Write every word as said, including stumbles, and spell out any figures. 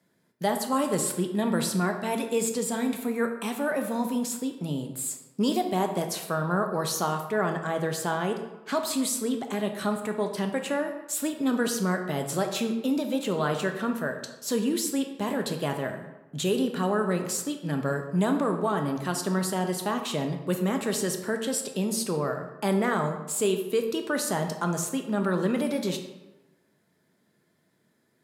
That's why the Sleep Number Smart Bed is designed for your ever-evolving sleep needs. Need a bed that's firmer or softer on either side? Helps you sleep at a comfortable temperature? Sleep Number Smart Beds let you individualize your comfort, so you sleep better together. J D Power ranks Sleep Number number one in customer satisfaction with mattresses purchased in-store. And now, save fifty percent on the Sleep Number limited edition.